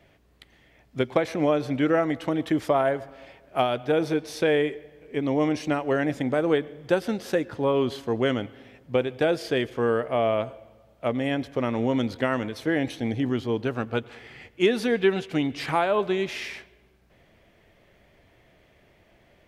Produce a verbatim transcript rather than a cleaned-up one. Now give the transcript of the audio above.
The question was, in Deuteronomy twenty-two five, uh, does it say, in the woman should not wear anything? By the way, it doesn't say clothes for women, but it does say for uh, a man to put on a woman's garment. It's very interesting. The Hebrew is a little different. But is there a difference between childish